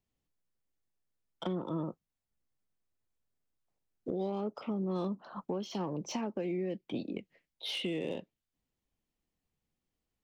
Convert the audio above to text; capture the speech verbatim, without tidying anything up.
嗯嗯。我可能我想下个月底去